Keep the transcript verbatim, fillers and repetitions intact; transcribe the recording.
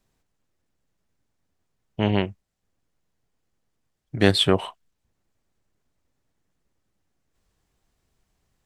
Mhm. Bien sûr.